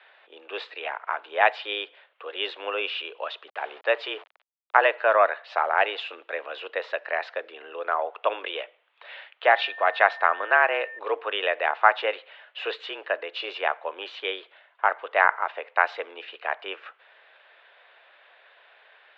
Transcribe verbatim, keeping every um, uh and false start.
industria aviației, turismului și ospitalității, ale căror salarii sunt prevăzute să crească din luna octombrie. Chiar și cu această amânare, grupurile de afaceri susțin că decizia Comisiei ar putea afecta semnificativ